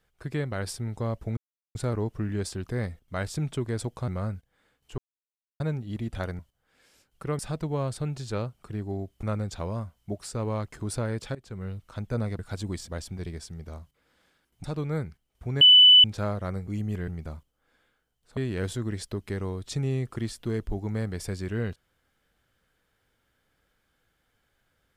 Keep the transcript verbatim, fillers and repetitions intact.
크게 말씀과 봉사로 분류했을 때 말씀 쪽에 속하지만 하는 일이 다른. 그럼 사도와 선지자 그리고 분하는 자와 목사와 교사의 차이점을 간단하게 가지고 있어 말씀드리겠습니다. 사도는 보낸 자라는 의미를 합니다. 예수 그리스도께로 친히 그리스도의 복음의 메시지를